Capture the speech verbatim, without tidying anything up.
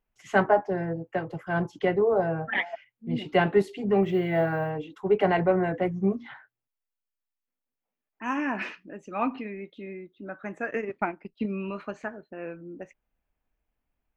c'est sympa de t'offrir un petit cadeau. Euh, ouais. Mais j'étais un peu speed, donc j'ai, euh, j'ai trouvé qu'un album Padini. Ah, c'est marrant que tu, tu m'apprennes ça, enfin, que tu m'offres ça, parce que